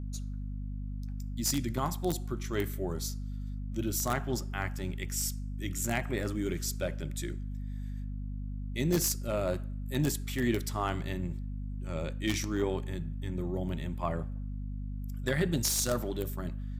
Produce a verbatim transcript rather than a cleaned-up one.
You see, the Gospels portray for us the disciples acting ex- exactly as we would expect them to. In this uh, in this period of time in uh, Israel, in, in the Roman Empire, there had been several different